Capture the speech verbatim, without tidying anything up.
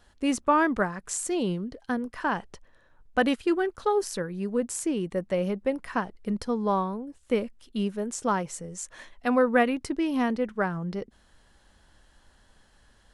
These barmbracks seemed uncut, but if you went closer you would see that they had been cut into long, thick, even slices, and were ready to be handed round it.